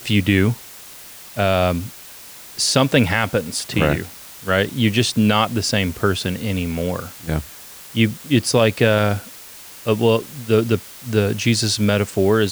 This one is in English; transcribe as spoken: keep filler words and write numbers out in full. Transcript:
if you do, um, something happens to right. you, right? You're just not the same person anymore. Yeah. You, it's like, uh, uh well, the, the, the Jesus metaphor is